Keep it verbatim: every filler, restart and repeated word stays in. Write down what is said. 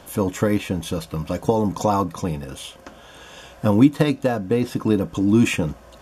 filtration systems. I call them cloud cleaners. And we take that basically the pollution